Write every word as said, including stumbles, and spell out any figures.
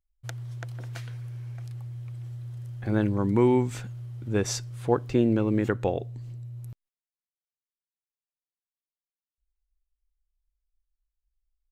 and then remove this fourteen millimeter bolt.